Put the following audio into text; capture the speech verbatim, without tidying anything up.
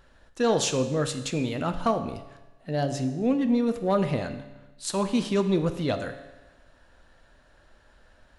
Still showed mercy to me and upheld me, and as he wounded me with one hand, so he healed me with the other.